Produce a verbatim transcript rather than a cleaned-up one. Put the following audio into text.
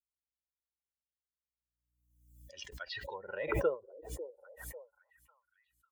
El tepache correcto.